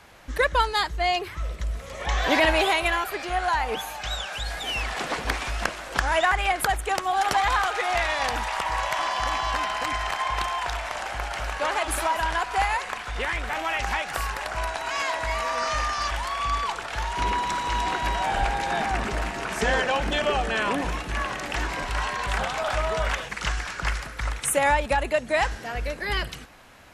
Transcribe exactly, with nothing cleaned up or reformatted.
Grip on that thing. You're going to be hanging on for dear life. All right, audience, let's give them a little bit of help here. Go ahead and slide on up there. You ain't got what it takes. Sarah, don't give up now. Sarah, you got a good grip? Got a good grip.